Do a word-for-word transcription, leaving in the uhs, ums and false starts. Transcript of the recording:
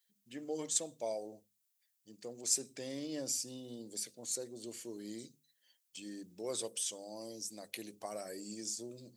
de Morro de São Paulo. Então, você tem, assim, você consegue usufruir de boas opções naquele paraíso